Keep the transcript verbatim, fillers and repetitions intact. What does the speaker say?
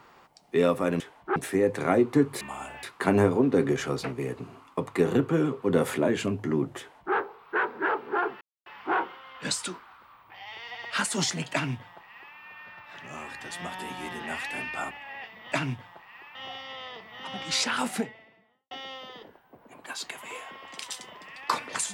Wer auf einem Pferd reitet, kann heruntergeschossen werden, ob Gerippe oder Fleisch und Blut. Hörst du? Hasso schlägt an. Ach, das macht er jede Nacht, ein paar. Dann. Aber die Schafe. Nimm das Gewehr. Komm, lass uns.